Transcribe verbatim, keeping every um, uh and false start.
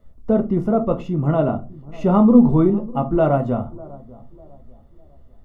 तर तिसरा पक्षी म्हणाला, शहामृग होईल आपला राजा.